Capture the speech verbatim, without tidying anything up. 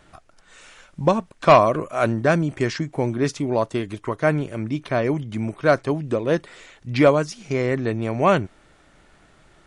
باب کار ئەندامی پێشووی کۆنگرێسی وڵاتە یەکگرتووەکانی ئەمریکایە و دیموکراتە و دەڵێت جیاوازی هەیە لە نێوان